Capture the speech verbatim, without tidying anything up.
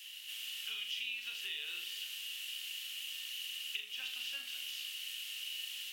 who Jesus is in just a sentence.